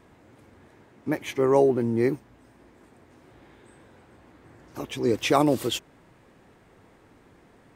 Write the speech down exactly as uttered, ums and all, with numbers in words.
mixture old and new. Actually a channel for